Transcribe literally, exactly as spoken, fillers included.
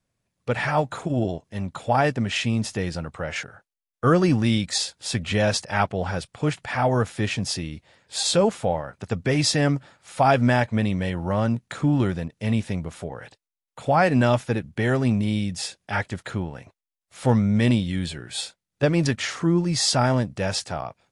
But how cool and quiet the machine stays under pressure. Early leaks suggest Apple has pushed power efficiency so far that the base M five Mac Mini may run cooler than anything before it. Quiet enough that it barely needs active cooling. For many users, that means a truly silent desktop